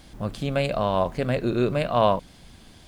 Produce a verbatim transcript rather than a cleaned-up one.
หัวขี้ไม่ออกใช่ไหมอือไม่ออก